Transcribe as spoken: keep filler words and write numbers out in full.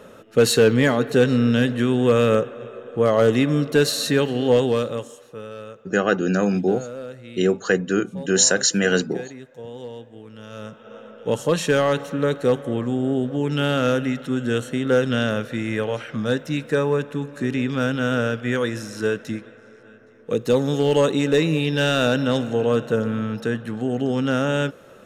فسمعت النجوى وعلمت السر وأخفى. Opéra de Naumbourg et auprès d'eux de Saxe-Meresbourg. وخشعت لك قلوبنا لتدخلنا في رحمتك وتكرمنا بعزتك وتنظر إلينا نظرة تجبرنا